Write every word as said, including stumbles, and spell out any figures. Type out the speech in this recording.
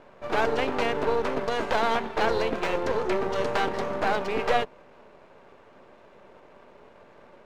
கலைஞர் ஒருவர்தான் கலைஞர் ஒருவர்தான் தமிழர்